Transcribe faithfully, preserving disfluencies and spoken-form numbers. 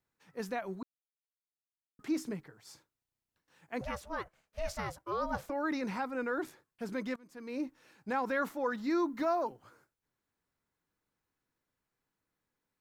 is that we are peacemakers. And guess what? He says, all authority in heaven and earth has been given to me. Now, therefore, you go.